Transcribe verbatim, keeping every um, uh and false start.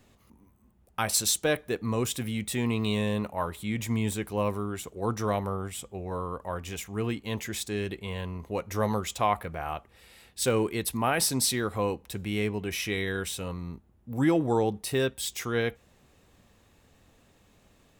I suspect that most of you tuning in are huge music lovers or drummers, or are just really interested in what drummers talk about. So it's my sincere hope to be able to share some real-world tips, tricks,